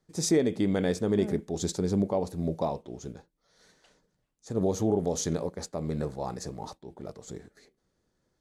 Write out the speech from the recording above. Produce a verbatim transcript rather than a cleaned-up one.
se sienikin menee siinä minigrippuusissa, niin se mukavasti mukautuu sinne. Sen voi survoa sinne oikeastaan minne vaan, niin se mahtuu kyllä tosi hyvin.